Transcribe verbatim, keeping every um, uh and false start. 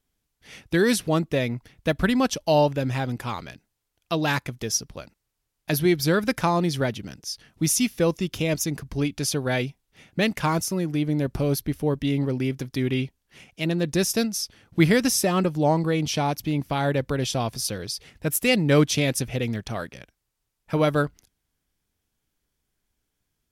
There is one thing that pretty much all of them have in common: a lack of discipline. As we observe the colony's regiments, we see filthy camps in complete disarray, men constantly leaving their posts before being relieved of duty, and in the distance, we hear the sound of long-range shots being fired at British officers that stand no chance of hitting their target. However,